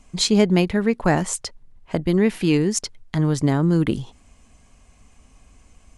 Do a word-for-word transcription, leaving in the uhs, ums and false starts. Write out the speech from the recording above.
She had made her request, had been refused, and was now moody.